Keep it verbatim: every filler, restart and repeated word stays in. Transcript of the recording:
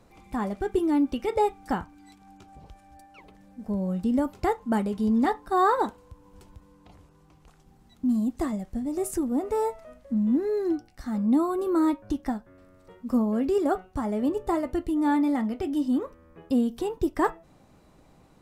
තලප පිඟන් ටික දැක්කා. ගෝල්ඩිලොක්ටත් බඩගින්නක් ආවා. මේ තලපවල සුවඳ ම්ම් කන්න ඕනි මාත් ටිකක්. ගෝල්ඩිලොක් පළවෙනි තලප පිඟාන ළඟට ගිහින් ඒකෙන් ටිකක්